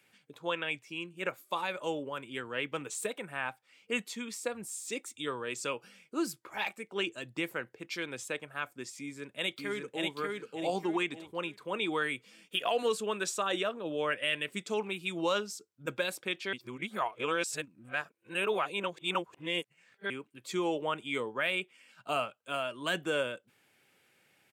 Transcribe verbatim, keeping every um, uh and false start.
In twenty nineteen, he had a five oh one E R A, but in the second half, he had a two seventy-six E R A, so it was practically a different pitcher in the second half of the season, and it carried, and over, it carried and all it carried, the way to twenty twenty, where he, he almost won the Cy Young Award, and if you told me he was the best pitcher, you know, you know, the two oh one E R A, uh, uh, led the